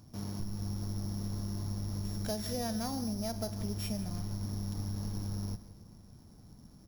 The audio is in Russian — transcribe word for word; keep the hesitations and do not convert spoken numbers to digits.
скажи она у меня подключена